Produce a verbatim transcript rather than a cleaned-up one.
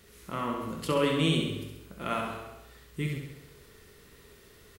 um, that's all you need. Uh, you can